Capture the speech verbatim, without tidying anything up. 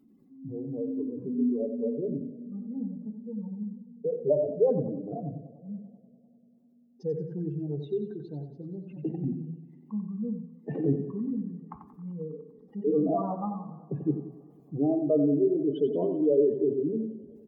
Mau mau itu buat badan. La quatrième, c'est la quatrième génération que ça, ça marche. Non, dans le milieu de ce temps, il y a été venu